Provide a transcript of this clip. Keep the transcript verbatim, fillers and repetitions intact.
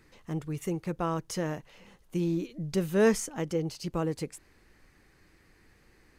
and we think about uh, the diverse identity politics.